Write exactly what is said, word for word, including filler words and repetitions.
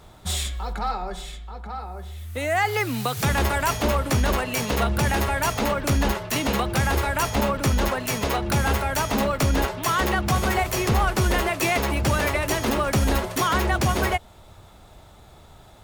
आकाश आकाश ए limb कडकडा फोडून व limb कडकडा फोडून लिंब कडकडा फोडून व लिंब कडकडा फोडून मान कोंबड्याची मोडून घेतली कोरड्यानं झोडून मान कोंबड्या